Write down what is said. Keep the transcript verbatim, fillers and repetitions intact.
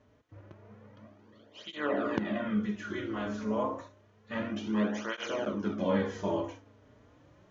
Here I am between my flock and my treasure, the boy thought.